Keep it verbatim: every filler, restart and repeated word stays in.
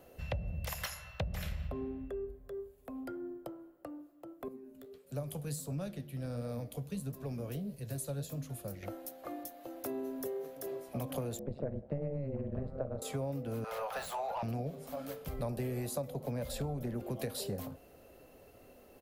L'entreprise Somac est une entreprise de plomberie et d'installation de chauffage. Notre spécialité est l'installation de réseaux en eau dans des centres commerciaux ou des locaux tertiaires.